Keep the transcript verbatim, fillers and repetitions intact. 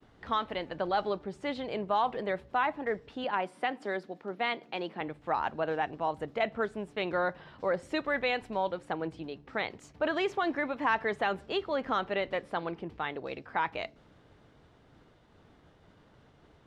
confident that the level of precision involved in their five hundred P I sensors will prevent any kind of fraud, whether that involves a dead person's finger or a super advanced mold of someone's unique print. But at least one group of hackers sounds equally confident that someone can find a way to crack it.